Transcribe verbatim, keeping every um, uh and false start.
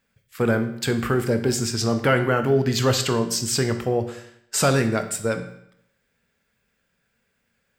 for them to improve their businesses. And I'm going around all these restaurants in Singapore selling that to them.